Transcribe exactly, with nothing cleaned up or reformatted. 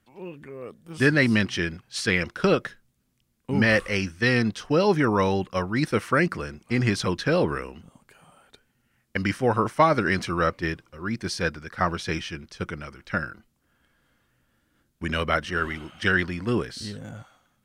Oh, God. This then is... they mention Sam Cooke Oof. met a then twelve-year-old Aretha Franklin in his hotel room. Oh, God. And before her father interrupted, Aretha said that the conversation took another turn. We know about Jerry Jerry Lee Lewis. Yeah.